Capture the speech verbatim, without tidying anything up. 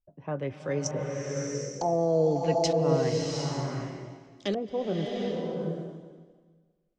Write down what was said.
how they phrased it, all the time. And I told him